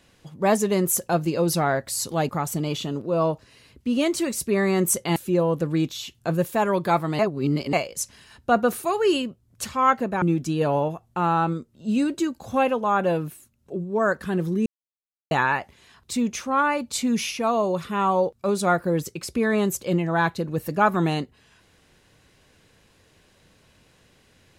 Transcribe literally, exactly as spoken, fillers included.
residents of the Ozarks, like across the nation, will begin to experience and feel the reach of the federal government in ways. But before we talk about New Deal, um, you do quite a lot of work kind of leading that to try to show how Ozarkers experienced and interacted with the government